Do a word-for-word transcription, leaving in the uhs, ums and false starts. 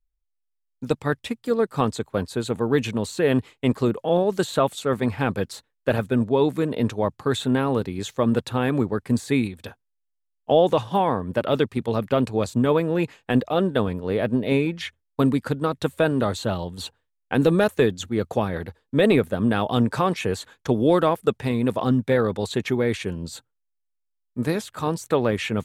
The particular consequences of original sin include all the self-serving habits that have been woven into our personalities from the time we were conceived. All the harm that other people have done to us knowingly and unknowingly at an age when we could not defend ourselves, and the methods we acquired, many of them now unconscious, to ward off the pain of unbearable situations. This constellation of